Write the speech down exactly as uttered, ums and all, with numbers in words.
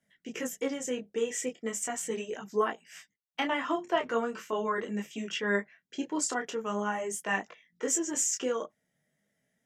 because it is a basic necessity of life. And I hope that going forward in the future, people start to realize that this is a skill